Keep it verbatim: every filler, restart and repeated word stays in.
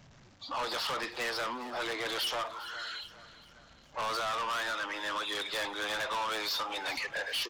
ahogy a Fradit nézem, elég erős a, az állománya, nem hinném, hogy ők gyengülnének, ahol viszont mindenképp erős.